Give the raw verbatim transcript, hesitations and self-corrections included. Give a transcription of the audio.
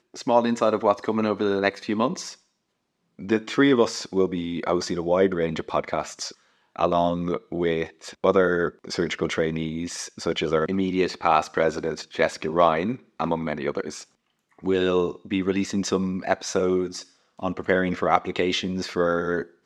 small insight of what's coming over the next few months. The three of us will be hosting a wide range of podcasts along with other surgical trainees, such as our immediate past president, Jessica Ryan, among many others. We'll be releasing some episodes on preparing for applications for